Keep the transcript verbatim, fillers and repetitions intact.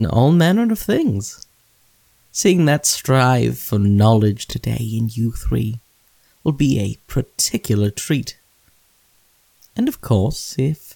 and all manner of things. Seeing that strive for knowledge today in you three will be a particular treat. And of course, if